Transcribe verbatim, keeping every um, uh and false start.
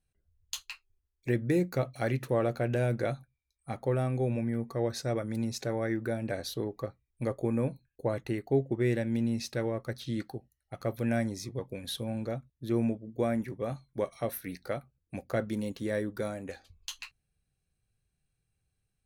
Rebecca alitwala Kadaga akola ng'omumyuka wa Ssaabaminisita wa Uganda asooka, nga kuno kw'ateekwa okubeera Minisita w'akakiiko akavunaanyizibwa ku nsonga z'omu bugwanjuba bwa Africa mu Kabineeti ya Uganda.